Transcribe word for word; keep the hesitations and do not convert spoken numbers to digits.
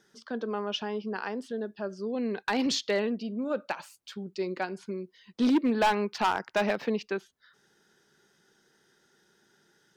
Das könnte man wahrscheinlich eine einzelne Person einstellen, die nur das tut den ganzen lieben langen Tag. Daher finde ich das